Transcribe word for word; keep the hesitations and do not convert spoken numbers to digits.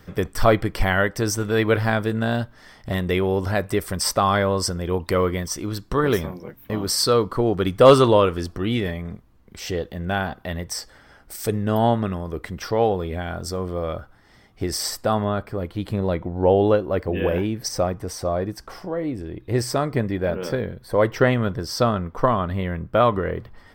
the type of characters that they would have in there, and they all had different styles, and they'd all go against. It was brilliant. Like it was so cool. But he does a lot of his breathing shit in that, and it's phenomenal the control he has over his stomach. Like he can like roll it like a yeah. wave side to side. It's crazy. His son can do that really? too. So I train with his son Kron here in Belgrade,